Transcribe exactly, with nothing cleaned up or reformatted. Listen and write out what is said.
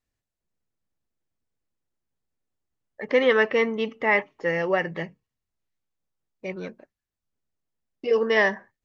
كان يا مكان دي بتاعت وردة. كان يا مكان. في أغنية